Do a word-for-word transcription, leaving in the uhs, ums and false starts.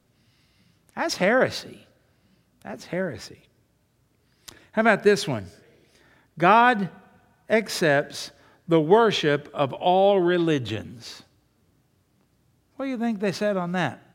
That's heresy. That's heresy. How about this one? God accepts the worship of all religions. What do you think they said on that?